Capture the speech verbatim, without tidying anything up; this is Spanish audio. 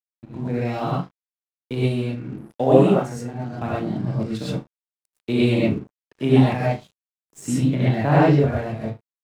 como que me daba. Eh, hoy vas a hacer una campaña, mejor dicho, eh, en la calle, sí, en la calle para la calle.